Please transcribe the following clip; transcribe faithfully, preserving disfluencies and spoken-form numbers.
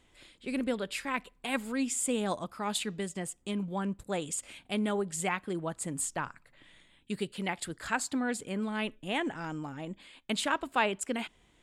You're going to be able to track every sale across your business in one place and know exactly what's in stock. You could connect with customers inline and online, and Shopify, it's going to